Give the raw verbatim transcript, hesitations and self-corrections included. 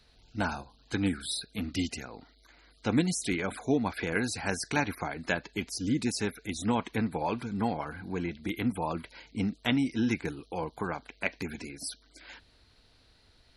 Now, the news in detail. The Ministry of Home Affairs has clarified that its leadership is not involved, nor will it be involved in any illegal or corrupt activities.